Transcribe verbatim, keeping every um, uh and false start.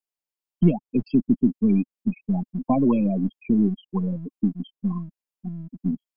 Yeah, it's just it's a great distraction. By the way, I was curious where he was from. Um, because